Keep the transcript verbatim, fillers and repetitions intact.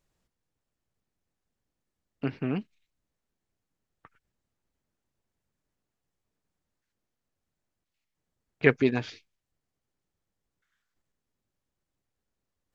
Ujú. ¿Qué opinas?